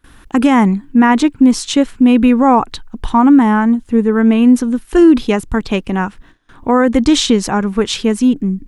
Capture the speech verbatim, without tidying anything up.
Again, magic mischief may be wrought upon a man through the remains of the food he has partaken of, or the dishes out of which he has eaten.